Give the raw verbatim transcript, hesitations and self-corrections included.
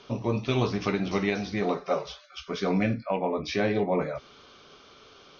en compte les diferents variants dialectals, especialment el valencià i el balear.